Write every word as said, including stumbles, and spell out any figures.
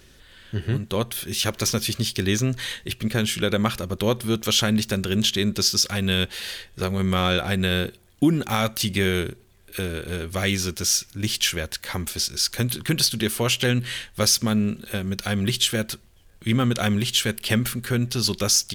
Mhm. Und dort, ich habe das natürlich nicht gelesen, ich bin kein Schüler der Macht, aber dort wird wahrscheinlich dann drinstehen, dass es eine, sagen wir mal, eine unartige äh, Weise des Lichtschwertkampfes ist. Könnt, könntest du dir vorstellen, was man äh, mit einem Lichtschwert, wie man mit einem Lichtschwert kämpfen könnte, sodass die